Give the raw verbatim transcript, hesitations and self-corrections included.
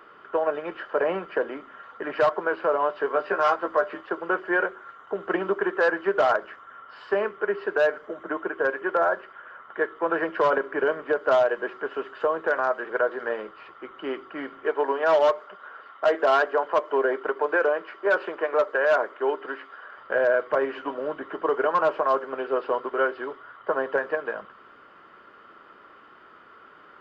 estão na linha de frente ali, eles já começarão a ser vacinados a partir de segunda-feira, cumprindo o critério de idade. Sempre se deve cumprir o critério de idade, porque quando a gente olha a pirâmide etária das pessoas que são internadas gravemente e que, que evoluem a óbito, a idade é um fator aí preponderante, e é assim que a Inglaterra, que outros é, países do mundo e que o Programa Nacional de Imunização do Brasil também está entendendo.